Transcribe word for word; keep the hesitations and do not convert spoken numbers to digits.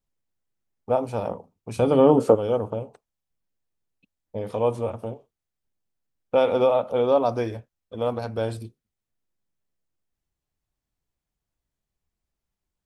لا مش ه... مش عايز اغيره، مش هغيره فاهم. يعني خلاص بقى فاهم. لا الاضاءه الاضاءه العاديه اللي انا ما بحبهاش دي.